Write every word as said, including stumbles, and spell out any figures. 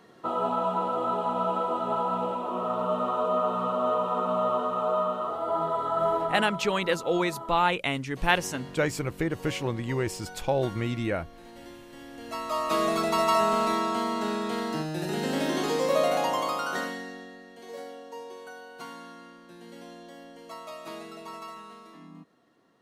And I'm joined, as always, by Andrew Patterson. Jason, a Fed official in the U S has told media